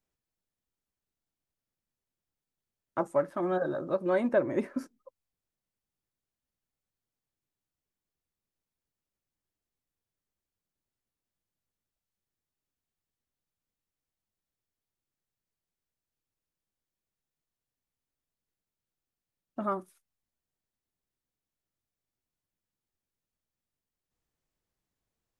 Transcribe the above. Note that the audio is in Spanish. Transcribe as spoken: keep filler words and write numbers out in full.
A fuerza una de las dos, no hay intermedios. Ajá.